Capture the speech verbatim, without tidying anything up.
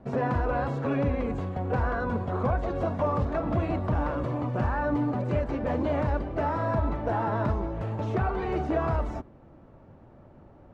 Раскрыть, там хочется волком быть, там, там, где тебя нет, там, там, черный идет.